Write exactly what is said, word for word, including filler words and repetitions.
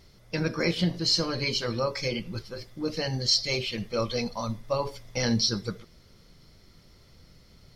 Immigration facilities are located within the station building on both ends of the bridge.